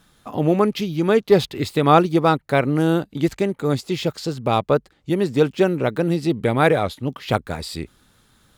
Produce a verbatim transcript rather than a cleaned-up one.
عموٗمن چھِ یِمے ٹیسٹ استعمال یِوان کرنہٕ یِتھ کٔنۍ کٲنٛسہِ تہِ شخصَس باپتھ ییٚمِس دِلہٕ چین رگن ہٕنٛزِ بٮ۪مارِ آسنُک شک آسہِ۔